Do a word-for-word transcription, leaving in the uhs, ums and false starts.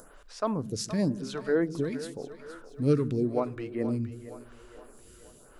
Some of the stanzas are very graceful, notably one beginning,